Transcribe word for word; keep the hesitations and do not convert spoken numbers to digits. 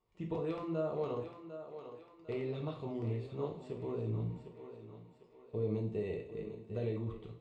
Tipos de onda, bueno, eh, las más comunes, ¿no? Se pueden, obviamente, eh, dar el gusto.